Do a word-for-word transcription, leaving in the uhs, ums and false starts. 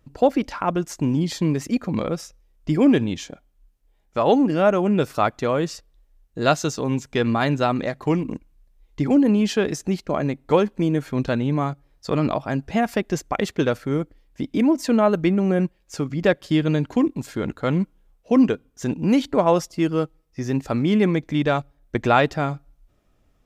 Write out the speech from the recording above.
profitabelsten Nischen des E-Commerce, die Hundenische. Warum gerade Hunde, fragt ihr euch? Lasst es uns gemeinsam erkunden. Die Hundenische ist nicht nur eine Goldmine für Unternehmer, sondern auch ein perfektes Beispiel dafür, wie emotionale Bindungen zu wiederkehrenden Kunden führen können. Hunde sind nicht nur Haustiere, sie sind Familienmitglieder, Begleiter